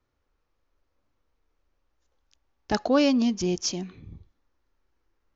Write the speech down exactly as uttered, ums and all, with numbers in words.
Такое не дети.